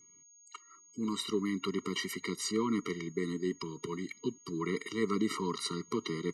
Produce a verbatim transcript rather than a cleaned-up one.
uno strumento di pacificazione per il bene dei popoli, oppure leva di forza e potere